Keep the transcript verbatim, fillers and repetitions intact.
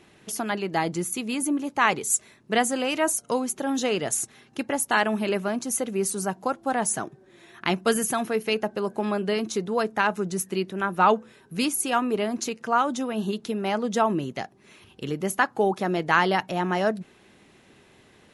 personalidades civis e militares, brasileiras ou estrangeiras, que prestaram relevantes serviços à corporação. A imposição foi feita pelo comandante do oitavo Distrito Naval, vice-almirante Cláudio Henrique Melo de Almeida. Ele destacou que a medalha é a maior